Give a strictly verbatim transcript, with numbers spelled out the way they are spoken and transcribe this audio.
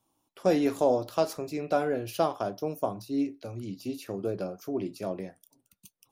退役后他曾经担任上海中纺机等乙级球队的助理教练。